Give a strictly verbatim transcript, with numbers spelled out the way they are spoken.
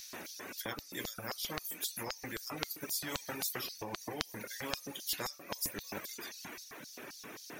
Während ihrer Herrschaft wurden die Handelsbeziehungen zwischen Marokko und England stark ausgeweitet.